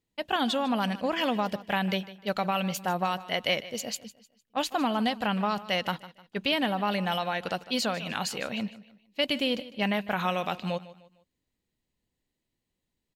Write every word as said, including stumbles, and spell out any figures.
Nebra on suomalainen urheiluvaatebrändi, joka valmistaa vaatteet eettisesti. Ostamalla Nebran vaatteita jo pienellä valinnalla vaikutat isoihin asioihin. Fetitid ja Nebra haluavat muut.